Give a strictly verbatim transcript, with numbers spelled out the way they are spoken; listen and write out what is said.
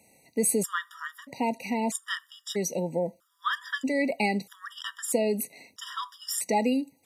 This is my private podcast that features over one hundred forty episodes to help you study,